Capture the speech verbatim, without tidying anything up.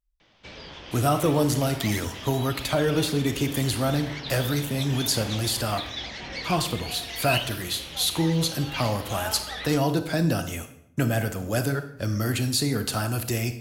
Without the ones like you, who work tirelessly to keep things running, everything would suddenly stop. Hospitals, factories, schools, and power plants, they all depend on you. No matter the weather, emergency, or time of day,